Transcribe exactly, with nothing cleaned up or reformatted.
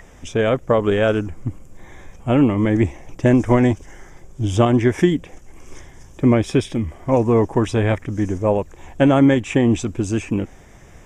Say I've probably added, I don't know, maybe ten, twenty Zanja feet to my system, although of course they have to be developed. And I may change the position